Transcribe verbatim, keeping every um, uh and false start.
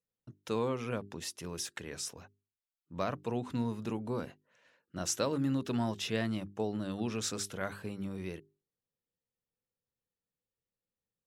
тоже опустилась в кресло. Барб рухнула в другое. Настала минута молчания, полная ужаса, страха и неуверенности.